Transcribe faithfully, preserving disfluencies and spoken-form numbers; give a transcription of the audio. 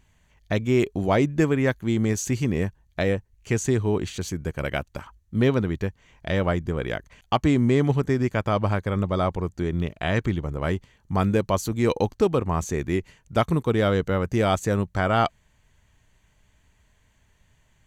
ඇගේ වෛද්‍යවරියක් වීමේ සිහිනය ඇය කෙසේ හෝ ඉෂ්ට සිද්ධ කරගත්තා. මේ වන විට ඇය වෛද්‍යවරයක්. අපි මේ මොහොතේදී කතාබහ කරන්න බලාපොරොත්තු වෙන්නේ ඇය පිළිබඳවයි. මන්ද පසුගිය ඔක්තෝබර් මාසයේදී දකුණු කොරියාවේ පැවති ආසියානු පැරා